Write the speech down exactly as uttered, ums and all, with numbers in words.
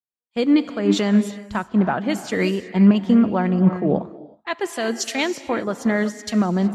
Hidden Equations, talking about history and making learning cool. Episodes transport listeners to moments